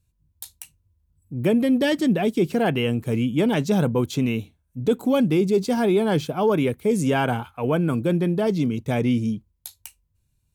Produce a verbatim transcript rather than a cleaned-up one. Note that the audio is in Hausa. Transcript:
Gandun dajin da ake kira da Yankari yana jihar Bauchi ne. Duk wanda ya je jihar yana sha'awar ya kai ziyara a wannan gandun daji mai tarihi.